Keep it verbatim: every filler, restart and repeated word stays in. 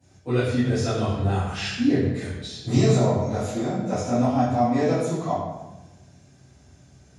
Oder viel besser noch nachspielen könnt. Wir sorgen dafür, dass da noch ein paar mehr dazu kommen.